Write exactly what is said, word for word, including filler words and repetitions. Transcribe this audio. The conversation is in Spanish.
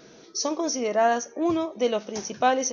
Son consideradas uno de los principales